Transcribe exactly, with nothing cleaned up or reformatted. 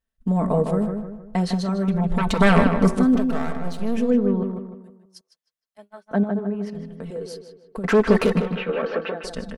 Moreover, as has already been pointed out, the thunder god was usually ruled, and thus another reason for his quadruplicate nature was suggested.